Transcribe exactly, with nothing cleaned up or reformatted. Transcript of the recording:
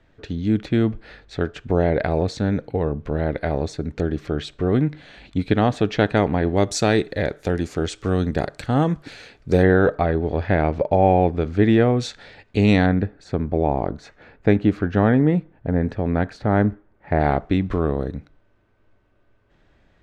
To YouTube, search Brad Allison or Brad Allison thirty-first Brewing. You can also check out my website at thirty-first brewing dot com. There I will have all the videos and some blogs. Thank you for joining me, and until next time, happy brewing.